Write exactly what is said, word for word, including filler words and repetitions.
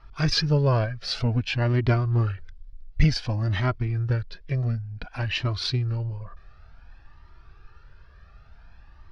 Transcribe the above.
I see the lives for which I lay down mine, peaceful and happy in that England I shall see no more.